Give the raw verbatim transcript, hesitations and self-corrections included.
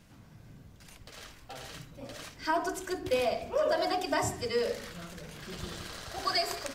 ハート作って片目だけ出してる、ここです。